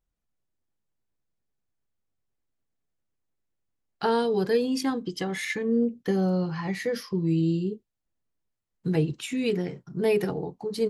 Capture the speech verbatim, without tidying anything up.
呃，我的印象比较深的还是属于美剧的类的，我估计